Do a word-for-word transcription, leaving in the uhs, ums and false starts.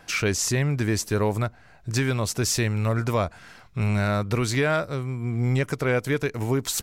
шесть семь двести ровно девяносто семь ноль два. Друзья, некоторые ответы вы вспомнили.